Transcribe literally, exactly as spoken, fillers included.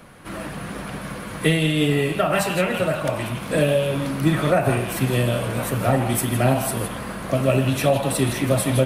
E, no, nasce veramente da Covid. Eh, vi ricordate fine febbraio, inizio di marzo, quando alle diciotto si usciva sui